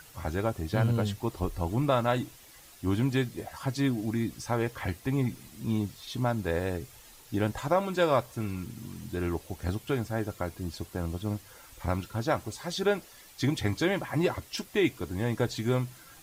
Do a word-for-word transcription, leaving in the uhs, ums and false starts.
과제가 되지 않을까 음. 싶고 더, 더군다나 요즘 이제 아직 우리 사회 갈등이 심한데 이런 타다 문제 같은 데를 놓고 계속적인 사회적 갈등이 지속되는 것은 바람직하지 않고 사실은 지금 쟁점이 많이 압축돼 있거든요. 그러니까 지금